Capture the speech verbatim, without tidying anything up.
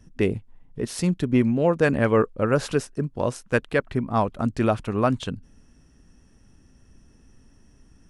day, it seemed to be more than ever a restless impulse that kept him out until after luncheon.